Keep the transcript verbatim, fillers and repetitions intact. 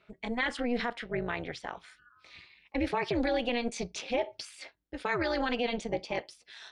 And that's where you have to remind yourself. And before I can really get into tips, before I really want to get into the tips,